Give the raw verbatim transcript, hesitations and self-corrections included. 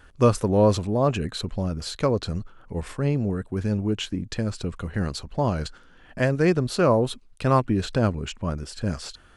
Thus, the laws of logic supply the skeleton or framework within which the test of coherence applies, and they themselves cannot be established by this test.